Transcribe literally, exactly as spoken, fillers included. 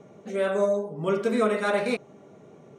जो है वो मुलतवी होने जा रही है।